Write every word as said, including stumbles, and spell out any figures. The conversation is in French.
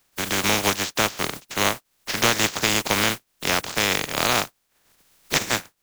de membres du staff, euh, tu vois, tu dois les payer quand même. Et après, voilà.